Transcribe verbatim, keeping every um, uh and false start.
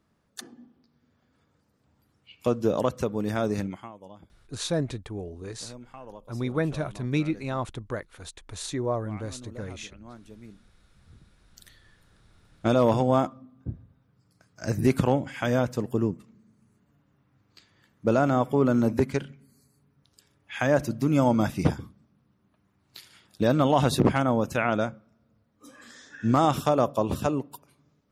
قد رتبوا لهذه المحاضرة assented to all this, and we went out immediately after breakfast to pursue our investigation. ألا وهو الذكر حياة القلوب. بل أنا أقول أن الذكر حياة الدنيا وما فيها، لأن الله سبحانه وتعالى ما خلق الخلق